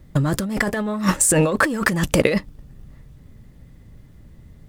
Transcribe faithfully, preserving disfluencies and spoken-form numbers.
まとめ方もすごく良くなってる。